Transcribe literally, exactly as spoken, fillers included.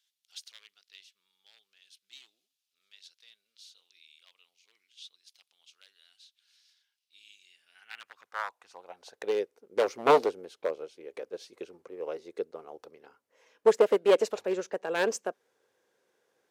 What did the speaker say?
es troba ell mateix molt més viu, més atent, se li obren els ulls, se li estapen les orelles, i anant a poc a poc, que és el gran secret, veus moltes més coses, i aquest sí que és un privilegi que et dona el caminar. Vostè ha fet viatges pels països catalans.